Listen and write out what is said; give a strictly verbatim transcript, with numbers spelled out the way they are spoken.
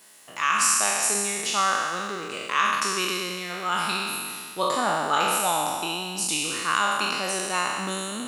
aspects in your chart? When do they get activated in your life? What kind of lifelong themes do you have because of that moon?